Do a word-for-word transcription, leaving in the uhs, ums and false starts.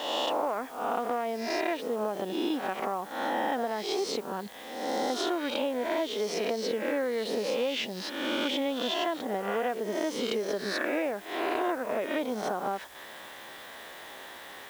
although I am scarcely more than a thief after all, I am an artistic one, and still retain the prejudice against inferior associations, which an English gentleman, whatever the vicissitudes of his career, can never quite rid himself of.